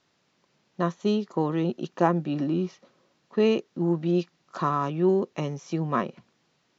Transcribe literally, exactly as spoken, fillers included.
Nasi Goreng Ikan Bilis Kueh Ubi Kayu and Siew Mai